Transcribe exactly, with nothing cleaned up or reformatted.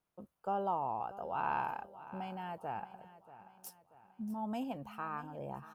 ก็หล่อแต่ว่าไม่น่าจะมองไม่เห็นทางเลยอะ